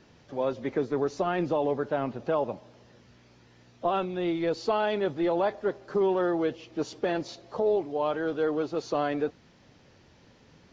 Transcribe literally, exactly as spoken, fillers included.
was, because there were signs all over town to tell them. On the uh, sign of the electric cooler which dispensed cold water, there was a sign that